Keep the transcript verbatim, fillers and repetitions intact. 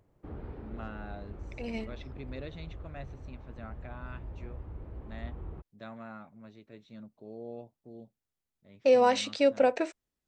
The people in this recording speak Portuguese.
Mas é. eu acho que primeiro a gente começa assim a fazer uma cardio, né? Dar uma, uma ajeitadinha no corpo. Enfim, eu acho que o próprio